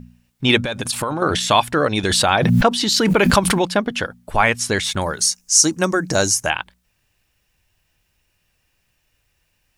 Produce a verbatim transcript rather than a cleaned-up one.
Need a bed that's firmer or softer on either side? Helps you sleep at a comfortable temperature. Quiets their snores. Sleep Number does that.